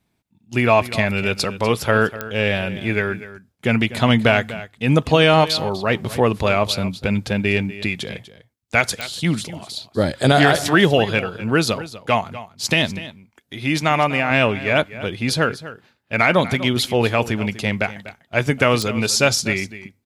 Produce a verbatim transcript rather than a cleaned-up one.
leadoff candidates are both hurt and either going to be coming back in the playoffs or right before the playoffs, and Benintendi and D J. That's a huge loss. Right. And you're I, a three-hole hitter, and Rizzo, gone. Stanton, he's not on the I L yet, but he's hurt. And I don't think he was fully healthy when he came back. I think that was a necessity